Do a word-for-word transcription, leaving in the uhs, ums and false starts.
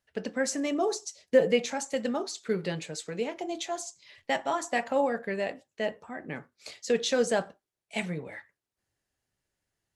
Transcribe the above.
But the person they most, the, they trusted the most proved untrustworthy. How can they trust that boss, that coworker, that, that partner? So it shows up everywhere.